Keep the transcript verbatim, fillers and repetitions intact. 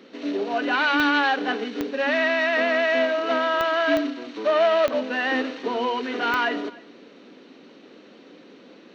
O olhar das estrelas, todo o perfume das